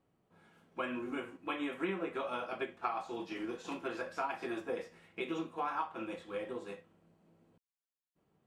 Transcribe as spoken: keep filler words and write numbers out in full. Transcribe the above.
When, when you've really got a, a big parcel due, that's something as exciting as this, it doesn't quite happen this way, does it?